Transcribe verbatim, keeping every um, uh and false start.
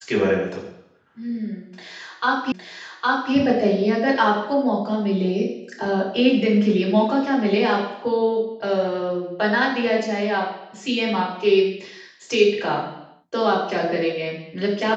इसके बारे में तो। हुँ। आप ये आप ये बताइए अगर आपको मौका मिले अ, एक दिन के लिए मौका क्या मिले आपको अ, बना दिया जाए आप सीएम आपके स्टेट का, तो आप क्या करेंगे? मतलब क्या